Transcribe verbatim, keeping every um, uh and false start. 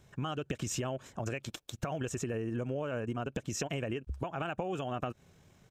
Mandat de perquisition, on dirait qu'il, qu'il tombe, là, c'est, c'est le, le mois des mandats de perquisition invalides. Bon, avant la pause, on entend...